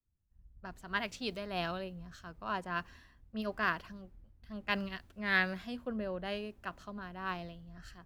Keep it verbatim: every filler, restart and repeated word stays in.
แบบสามารถแอ็กทิฟได้แล้วอะไรอย่างเงี้ยค่ะก็อาจจะมีโอกาสทางทางการงะงานให้คุณเบลได้กลับเข้ามาได้อะไรอย่างเงี้ยค่ะ